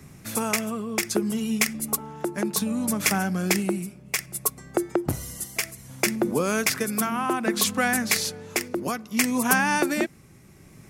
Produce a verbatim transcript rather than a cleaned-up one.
To me and to my family, words cannot express what you have in